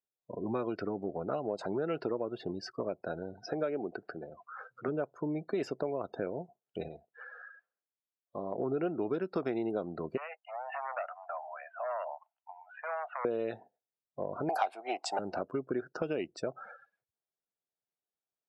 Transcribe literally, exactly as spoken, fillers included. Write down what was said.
어, 음악을 들어보거나 뭐 장면을 들어봐도 재밌을 것 같다는 생각이 문득 드네요. 그런 작품이 꽤 있었던 것 같아요. 예. 어, 오늘은 로베르토 베니니 감독의 인생은 아름다워에서 음, 수용소에 어, 한 가족이 있지만 다 뿔뿔이 흩어져 있죠.